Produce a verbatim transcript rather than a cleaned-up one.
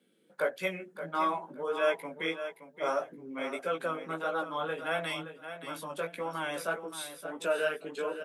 कठिन ना हो जाए, क्योंकि अ, मेडिकल का उतना ज़्यादा नॉलेज है नहीं। मैं सोचा क्यों ना ऐसा कुछ सोचा जाए कि जो